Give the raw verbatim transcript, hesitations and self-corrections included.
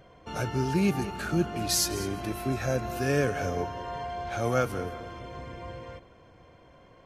I believe it could be saved if we had their help. However,